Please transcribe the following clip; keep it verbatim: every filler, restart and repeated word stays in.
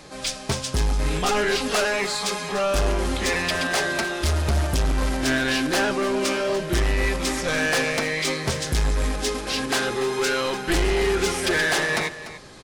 My reflex was broken, and it never will be the same. Never will be the same.